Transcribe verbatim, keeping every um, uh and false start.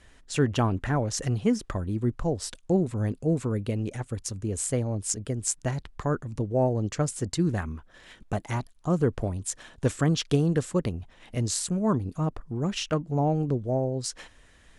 Sir John Powis and his party repulsed over and over again the efforts of the assailants against that part of the wall entrusted to them, but at other points the French gained a footing, and swarming up rushed along the walls